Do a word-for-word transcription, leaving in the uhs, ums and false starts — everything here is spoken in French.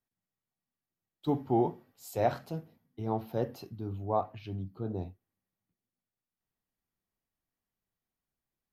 Topeau, certes, et en fait de voix je l'y connais.